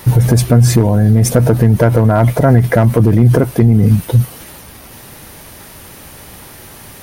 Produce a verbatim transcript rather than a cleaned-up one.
Con questa espansione ne è stata tentata un'altra nel campo dell'intrattenimento.